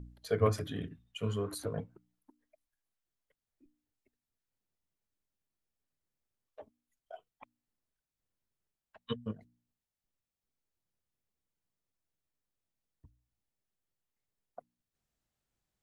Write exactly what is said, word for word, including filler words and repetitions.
Você gosta de, de uns outros também? Uhum.